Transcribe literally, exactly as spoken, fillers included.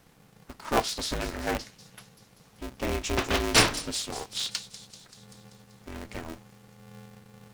across the centre head, engaging the, the slots. There we go.